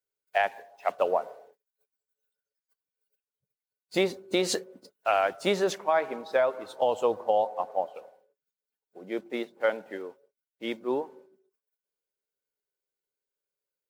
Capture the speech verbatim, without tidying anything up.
Acts chapter one. Jesus, uh, Jesus Christ himself is also called apostle. Would you please turn to Hebrew